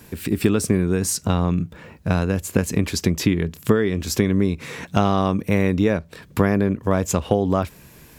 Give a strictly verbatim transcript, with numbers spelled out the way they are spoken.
If, if you're listening to this, um, uh, that's that's interesting to you. It's very interesting to me. Um, and yeah, Brandon writes a whole lot.